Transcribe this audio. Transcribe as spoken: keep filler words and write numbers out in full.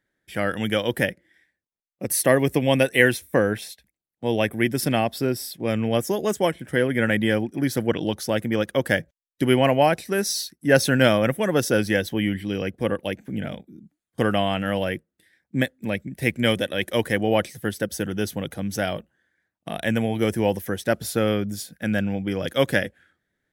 chart and we go, okay, let's start with the one that airs first. We'll like read the synopsis. When let's let's watch the trailer, get an idea at least of what it looks like, and be like, okay, do we want to watch this? Yes or no? And if one of us says yes, we'll usually like put it like you know put it on or like like take note that like okay, we'll watch the first episode of this when it comes out, uh, and then we'll go through all the first episodes, and then we'll be like, okay,